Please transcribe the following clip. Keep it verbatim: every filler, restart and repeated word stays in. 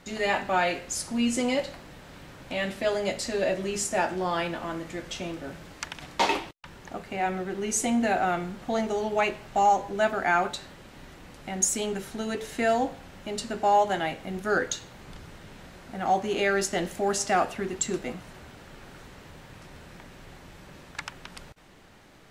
Do that by squeezing it and filling it to at least that line on the drip chamber. Okay, I'm releasing the, um, pulling the little white ball lever out and seeing the fluid fill into the ball, then I invert. And all the air is then forced out through the tubing.